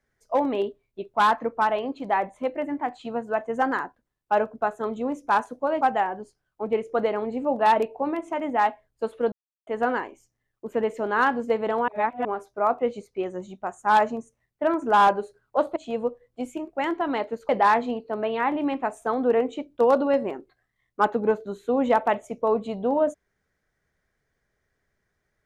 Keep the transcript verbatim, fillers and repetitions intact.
ou M E I, e quatro para entidades representativas do artesanato, para ocupação de um espaço coletivo, onde eles poderão divulgar e comercializar seus produtos artesanais. Os selecionados deverão arcar com as próprias despesas de passagens, translados, hospedativo de cinquenta metros de hospedagem e também alimentação durante todo o evento. Mato Grosso do Sul já participou de duas